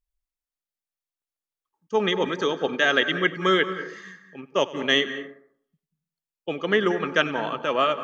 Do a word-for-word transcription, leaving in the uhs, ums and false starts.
ช่วงนี้ผมรู้สึกว่าผมได้อะไรที่มืดๆผมตกอยู่ในผมก็ไม่รู้เหมือนกันหมอแต่ว่า